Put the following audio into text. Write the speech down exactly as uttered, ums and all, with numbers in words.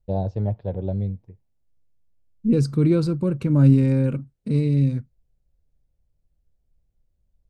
Ya se me aclaró la mente. Y es curioso porque Mayer, eh,